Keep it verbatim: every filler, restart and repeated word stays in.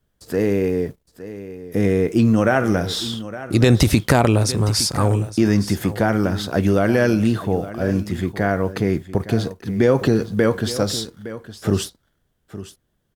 eh, eh, ignorarlas, identificarlas más aún. Identificarlas, ayudarle al hijo a identificar, ok, porque veo que, veo que estás frustrado.